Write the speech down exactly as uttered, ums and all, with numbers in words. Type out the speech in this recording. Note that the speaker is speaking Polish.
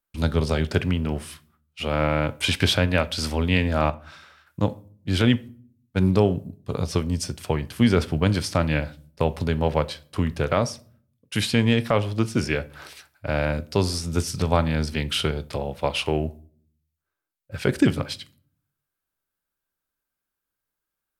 różnego rodzaju terminów, że przyspieszenia czy zwolnienia. No, jeżeli będą pracownicy twoi, twój zespół będzie w stanie to podejmować tu i teraz, oczywiście nie każdą decyzję, to zdecydowanie zwiększy to waszą efektywność.